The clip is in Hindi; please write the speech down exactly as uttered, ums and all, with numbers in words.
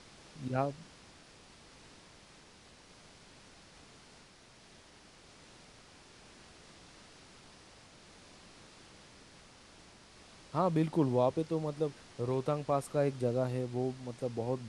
या हाँ बिल्कुल, वहाँ पे तो मतलब रोहतांग पास का एक जगह है वो, मतलब बहुत